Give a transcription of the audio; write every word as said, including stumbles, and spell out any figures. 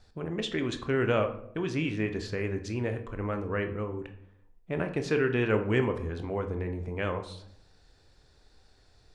When the mystery was cleared up, it was easy to say that Xena had put him on the right road, and I considered it a whim of his more than anything else.